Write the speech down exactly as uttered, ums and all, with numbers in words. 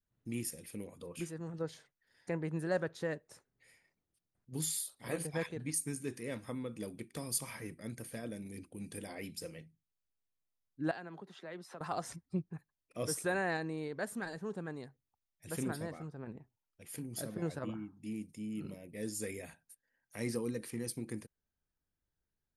بيس بيس ألفين وحداشر. ألفين وحداشر كان بينزل لها باتشات، بص، لو انت عارف احلى فاكر. بيس نزلت ايه يا محمد؟ لو جبتها صح يبقى انت فعلا كنت لعيب زمان. لا انا ما كنتش لعيب الصراحه اصلا. بس اصلا انا يعني بسمع ألفين وتمانية، بسمع ان هي ألفين وسبعة. ألفين وتمانية. ألفين وسبعة دي ألفين وسبعة. دي دي ما جاش زيها. عايز اقول لك في ناس ممكن